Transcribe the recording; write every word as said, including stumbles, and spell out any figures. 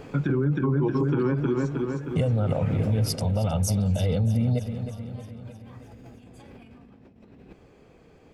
يا نهار ابيض يا اسطى، والله العظيم الايام دي